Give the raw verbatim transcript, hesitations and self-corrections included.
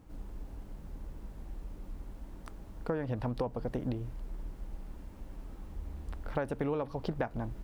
ก็ยังเห็นทำตัวปกติดีใครจะไปรู้เราเขาคิดแบบนั้น